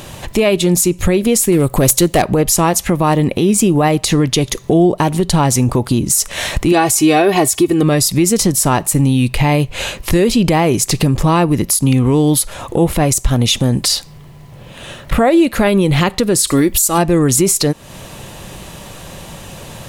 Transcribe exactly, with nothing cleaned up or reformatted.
The agency previously requested that websites provide an easy way to reject all advertising cookies. The I C O has given the most visited sites in the U K thirty days to comply with its new rules or face punishment. Pro-Ukrainian hacktivist group Cyber Resistance